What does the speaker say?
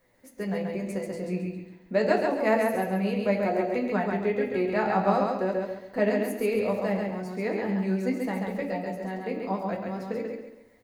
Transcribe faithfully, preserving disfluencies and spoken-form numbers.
the nineteenth century. Weather forecasts are made by collecting quantitative data about the current state of the atmosphere and using scientific understanding of atmospheric